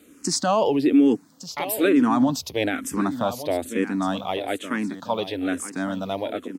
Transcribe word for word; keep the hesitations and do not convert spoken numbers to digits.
to start, or was it more? Absolutely, no. I wanted to be an actor when I first started, and I, I, I trained at college in Leicester, and then I went. I got